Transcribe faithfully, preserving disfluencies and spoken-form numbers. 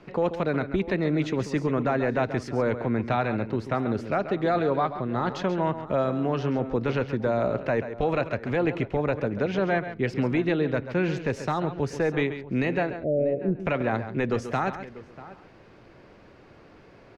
neka otvorena pitanja i mi ćemo sigurno dalje dati svoje komentare na tu stambenu strategiju, ali ovako načelno e, možemo podržati da taj povratak, veliki povratak države, jer smo vidjeli da tržište samo po sebi ne da e, upravlja nedostatke,